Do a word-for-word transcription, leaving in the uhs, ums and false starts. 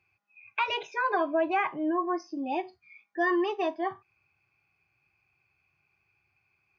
Alexandre envoya Novossiltsev comme médiateur